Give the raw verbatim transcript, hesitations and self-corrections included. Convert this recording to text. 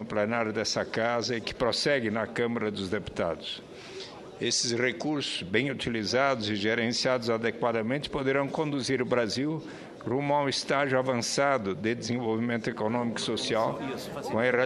no plenário dessa casa e que prossegue na Câmara dos Deputados. Esses recursos, bem utilizados e gerenciados adequadamente, poderão conduzir o Brasil rumo a um estágio avançado de desenvolvimento econômico e social, com a